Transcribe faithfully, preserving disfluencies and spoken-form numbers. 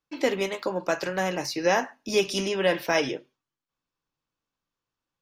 Ella interviene como patrona de la ciudad y equilibra el fallo.